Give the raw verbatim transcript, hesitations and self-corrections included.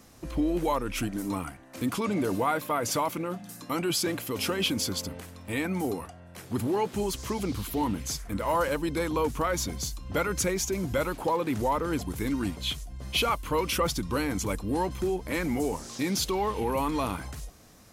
Pool water treatment line, including their Wi-Fi softener, under-sink filtration system, and more. With Whirlpool's proven performance and our everyday low prices, better tasting, better quality water is within reach. Shop pro-trusted brands like Whirlpool and more, in-store or online.